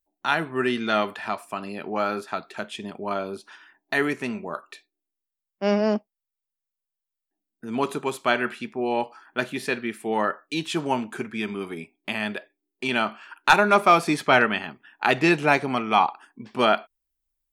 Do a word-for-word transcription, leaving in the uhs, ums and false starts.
I really loved how funny it was, how touching it was. Everything worked. Mm-hmm. The multiple spider people, like you said before, each of them could be a movie. And, you know, I don't know if I would see Spider-Man. I did like him a lot, but